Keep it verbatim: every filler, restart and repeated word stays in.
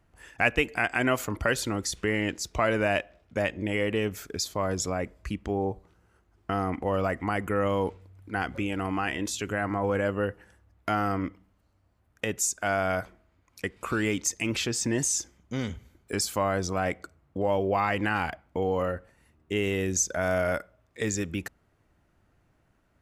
I think I, I know from personal experience, part of that that narrative as far as like people um, or like my girl not being on my Instagram or whatever, um, it's uh, it creates anxiousness mm. as far as like, well, why not? Or is uh, is it because